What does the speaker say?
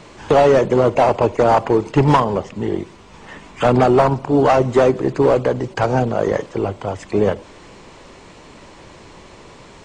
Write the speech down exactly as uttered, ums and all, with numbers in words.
Saya kalau tak pakai apa, timanglah sendiri. Karena lampu ajaib itu ada di tangan rakyat jelata sekalian.